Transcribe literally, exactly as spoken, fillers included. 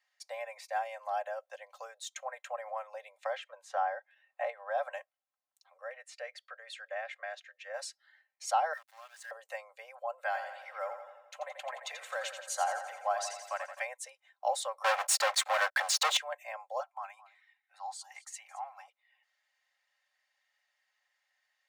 standing stallion lineup that includes twenty twenty-one leading freshman sire A. Revenant, graded stakes producer Dash Master Jess, sire of Love Is Everything V, One Valiant Hero, twenty twenty-two freshman sire P Y C Fun and Fancy, also graded stakes winner Constituent and Blood Money, who's also X C only.